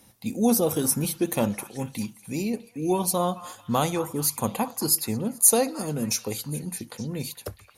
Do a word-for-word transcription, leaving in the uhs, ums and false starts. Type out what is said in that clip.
Die Ursache ist nicht bekannt und die W-Ursa-Majoris-Kontaktsysteme zeigen eine entsprechende Entwicklung nicht.